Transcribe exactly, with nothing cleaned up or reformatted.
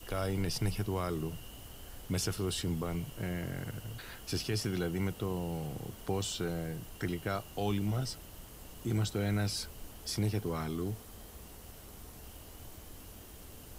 είναι συνέχεια του άλλου μέσα σε αυτό το σύμπαν, ε, σε σχέση δηλαδή με το πώς ε, τελικά όλοι μας είμαστε ο ένας συνέχεια του άλλου